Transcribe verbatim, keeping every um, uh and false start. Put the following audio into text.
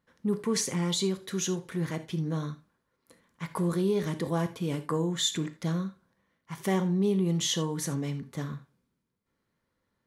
nous pousse à agir toujours plus rapidement, à courir à droite et à gauche tout le temps, à faire mille et une choses en même temps.